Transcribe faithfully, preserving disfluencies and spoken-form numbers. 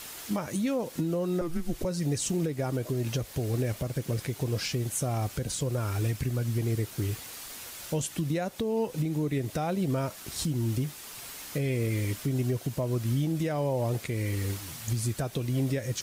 Ma io non avevo quasi nessun legame con il Giappone, a parte qualche conoscenza personale prima di venire qui. Ho studiato lingue orientali, ma hindi, e quindi mi occupavo di India, ho anche visitato l'India e